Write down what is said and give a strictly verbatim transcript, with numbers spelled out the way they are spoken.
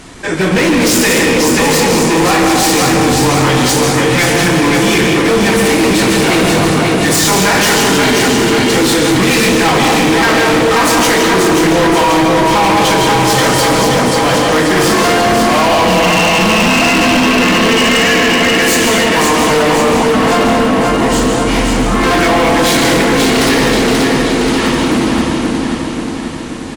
The main mistake is those who like to say what I just want to have to hear. You don't have feelings of it. It's so natural. Because really now you can have to concentrate more on politics and stuff like this.